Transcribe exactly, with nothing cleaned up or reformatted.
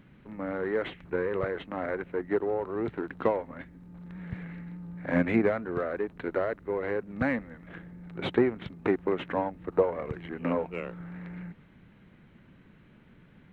Uh, yesterday, last night, if they'd get Walter Reuther to call me, and he'd underwrite it, that I'd go ahead and name him. The Stevenson people are strong for Doyle, as you know. Yes, sir.